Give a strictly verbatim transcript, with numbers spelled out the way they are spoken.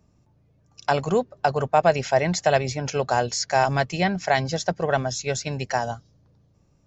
El grup agrupava diferents televisions locals que emetien franges de programació sindicada.